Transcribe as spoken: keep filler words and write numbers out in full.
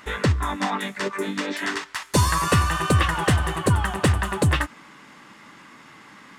Harmonica creation.